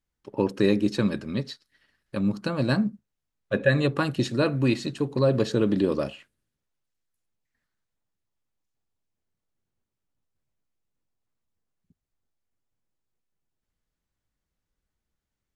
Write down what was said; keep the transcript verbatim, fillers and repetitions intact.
Ortaya geçemedim hiç. Ya muhtemelen paten yapan kişiler bu işi çok kolay başarabiliyorlar.